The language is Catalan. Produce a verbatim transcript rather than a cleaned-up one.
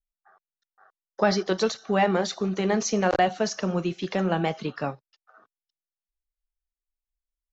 Quasi tots els poemes contenen sinalefes que modifiquen la mètrica.